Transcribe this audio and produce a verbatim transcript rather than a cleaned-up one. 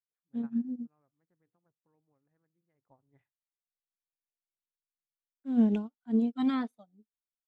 ไหมอืล่ะเรามแบบไม่จำเป็นต้องแบบโพรโมตอะไรให้มันยิ่งใหญ่ก่อนไงเออเนาะอันนี้ก็น่าสน